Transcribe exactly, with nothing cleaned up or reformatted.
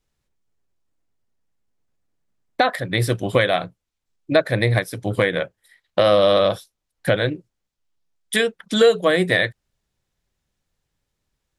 那肯定是不会啦，那肯定还是不会的。呃，可能就乐观一点，